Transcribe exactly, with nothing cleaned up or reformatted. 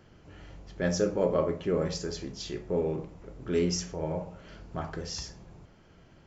Spencer bought Barbecued Oysters with Chipotle Glaze For Markus